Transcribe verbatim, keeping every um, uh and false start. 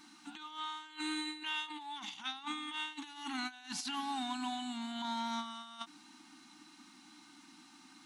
أن محمد رسول الله.